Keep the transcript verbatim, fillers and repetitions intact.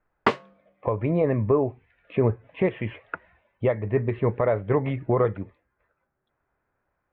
Powinien był się cieszyć, jak gdyby się po raz drugi urodził.